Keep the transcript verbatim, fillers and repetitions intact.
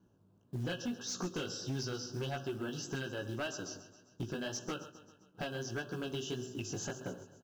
Electric scooters users may have to register their devices if an expert panel's recommendations is accepted.